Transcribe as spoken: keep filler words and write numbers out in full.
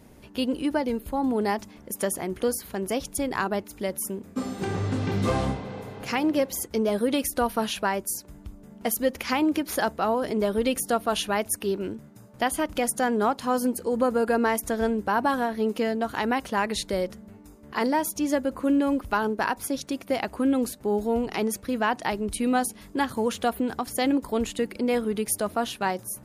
Gegenüber dem Vormonat ist das ein Plus von sechzehn Arbeitsplätzen. Kein Gips in der Rüdigsdorfer Schweiz. Es wird keinen Gipsabbau in der Rüdigsdorfer Schweiz geben. Das hat gestern Nordhausens Oberbürgermeisterin Barbara Rinke noch einmal klargestellt. Anlass dieser Bekundung waren beabsichtigte Erkundungsbohrungen eines Privateigentümers nach Rohstoffen auf seinem Grundstück in der Rüdigsdorfer Schweiz.